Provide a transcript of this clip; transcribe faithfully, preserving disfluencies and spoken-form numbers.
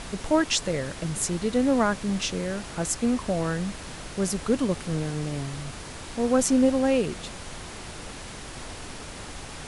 The porch there, and seated in a rocking chair, husking corn, was a good-looking young man. Or was he middle-aged?